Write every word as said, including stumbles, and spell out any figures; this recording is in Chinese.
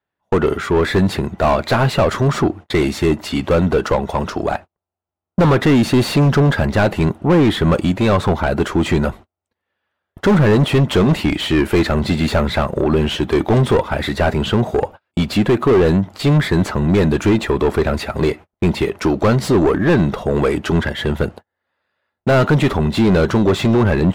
或者说申请到扎孝充数这些极端的状况除外。那么这一些新中产家庭为什么一定要送孩子出去呢？中产人群整体是非常积极向上，无论是对工作还是家庭生活，以及对个人精神层面的追求都非常强烈，并且主观自我认同为中产身份。那根据统计呢，中国新中产人